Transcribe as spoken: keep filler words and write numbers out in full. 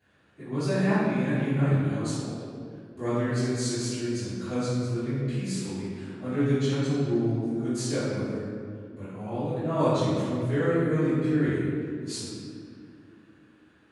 It was a happy and united household, brothers and sisters and cousins living peacefully under the gentle rule of the good stepmother, but all acknowledging from a very early period the